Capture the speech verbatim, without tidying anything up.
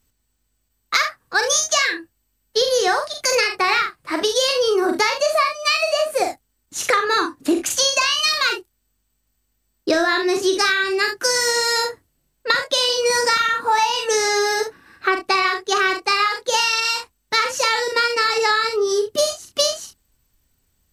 あ、お兄ちゃん。リリー大きくなったら旅芸人の歌い手さんになるです。しかもセクシーダイナマイト。弱虫が鳴く、負け犬が吠える、働け働け、馬車馬のようにピシピシ。